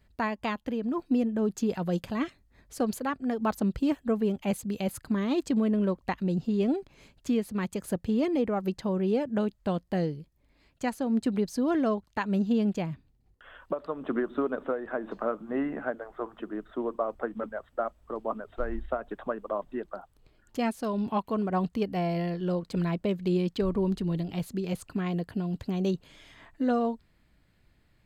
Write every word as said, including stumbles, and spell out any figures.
តើការត្រៀមនោះមានដូចជាអ្វីខ្លះសូមស្ដាប់នៅបទសម្ភាសន៍រវាង เอส บี เอส ខ្មែរជាមួយនឹងលោកតាក់មេងហៀងជាសមាជិកសភានៃរដ្ឋ Victoria ដូចតទៅចាសសូមជម្រាបសួរលោកតាក់មេងហៀងចា៎បាទសូមជម្រាបសួរអ្នកស្រីហៃសុផានីហើយនឹងសូមជម្រាបសួរដល់ប្រិយមិត្តអ្នកស្ដាប់របស់អ្នកស្រីសាជាថ្មីម្ដងទៀតបាទចាសសូមអរគុណម្ដងទៀតដែលលោកចំណាយពេលវេលាចូលរួមជាមួយនឹង เอส บี เอส ខ្មែរនៅក្នុងថ្ងៃនេះលោក